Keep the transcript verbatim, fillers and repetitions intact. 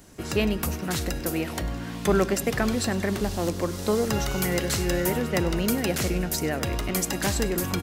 higiénicos con aspecto viejo, por lo que este cambio se han reemplazado por todos los comederos y bebederos de aluminio y acero inoxidable. En este caso yo los